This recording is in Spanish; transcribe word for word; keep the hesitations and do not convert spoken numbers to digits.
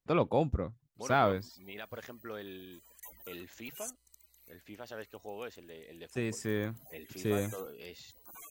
te lo compro, bueno, ¿sabes? Mira, por ejemplo, el, el FIFA. El FIFA, ¿sabes qué juego es? El de, el de fútbol. Sí, sí. El FIFA sí. es